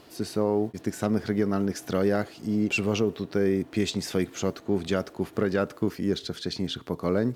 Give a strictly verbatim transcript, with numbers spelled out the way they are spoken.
są w tych samych regionalnych strojach i przywożą tutaj pieśni swoich przodków, dziadków, pradziadków i jeszcze wcześniejszych pokoleń.